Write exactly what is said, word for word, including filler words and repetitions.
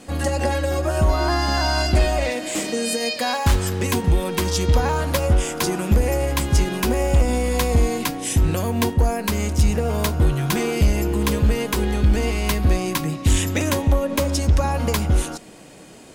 Takalobe wange zeka billboard chipande chirume chirume no mukwane chiro kunyume kunyume kunyume baby billboard chipande